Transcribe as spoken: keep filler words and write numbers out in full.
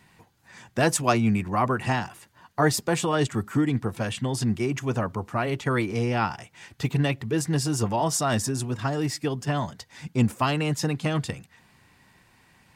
That's why you need Robert Half. Our specialized recruiting professionals engage with our proprietary A I to connect businesses of all sizes with highly skilled talent in finance and accounting,